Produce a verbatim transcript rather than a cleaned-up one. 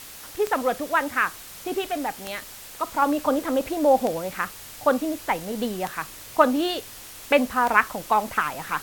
พี่สำรวจทุกวันค่ะที่พี่เป็นแบบเนี้ยก็เพราะมีคนที่ทำให้พี่โมโหไงคะคนที่นิสัยไม่ดีอะค่ะคนที่เป็นภาระของกองถ่ายอะค่ะ